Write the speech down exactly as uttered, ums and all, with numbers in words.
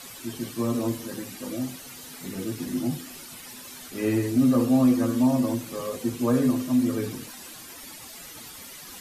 que ce soit donc les restaurants et les autres éléments. Et nous avons également donc déployé l'ensemble du réseau.